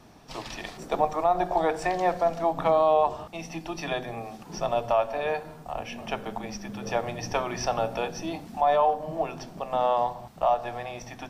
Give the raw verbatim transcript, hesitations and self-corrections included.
Suntem într-un an de curățenie pentru că instituțiile din sănătate, aș începe cu instituția Ministerului Sănătății, mai au mult până la a deveni instituții